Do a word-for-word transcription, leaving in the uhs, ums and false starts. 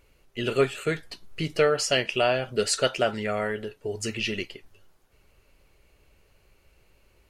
Il recrute Peter Sinclair de Scotland Yard pour diriger l'équipe.